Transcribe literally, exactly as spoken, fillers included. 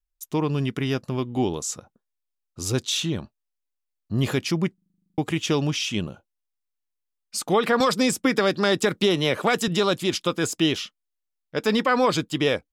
в сторону неприятного голоса. «Зачем? Не хочу быть...» — покричал мужчина. «Сколько можно испытывать мое терпение? Хватит делать вид, что ты спишь! Это не поможет тебе!